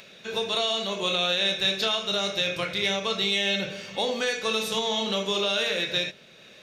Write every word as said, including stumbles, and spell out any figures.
कुबरा नु बुलाए ते चादरा ते पट्टियां बदियन उम्मे कुलसूम नु बुलाए ते